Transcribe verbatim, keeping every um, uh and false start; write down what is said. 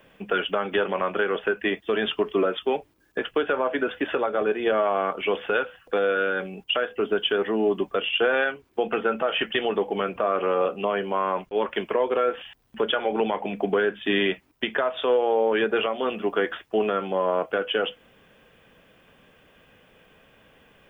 între Dan German, Andrei Rosetti, Sorin Scurtulescu. Expoziția va fi deschisă la Galeria Josef pe șaisprezece rue du Perche. Vom prezenta și primul documentar Noima, Work in Progress. Făceam o glumă acum cu băieții. Picasso e deja mândru că expunem pe aceeași